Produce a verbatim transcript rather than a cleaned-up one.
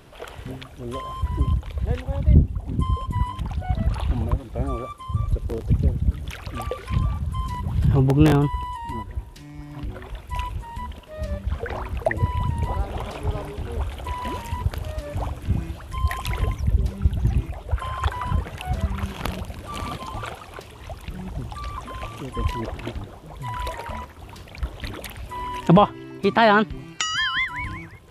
Wala. Dahil mo natin. Mayroon pa nga wala. Sa putik yan. Hubog na yun. Aba, hita yan.